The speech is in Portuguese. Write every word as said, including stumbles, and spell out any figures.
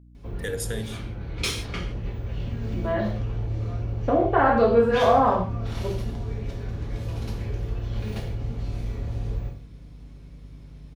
Interessante. Né? Então tá, Douglas, ó.